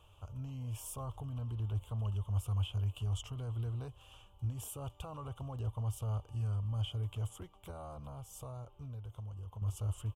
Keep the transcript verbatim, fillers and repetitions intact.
ni saa kumi na mbili dakika moja kwa masaa mashariki ya Australia. Vile vile ni saa tano dakika moja kwa masaa ya mashariki ya Afrika na saa nne dakika moja kwa masaa Afrika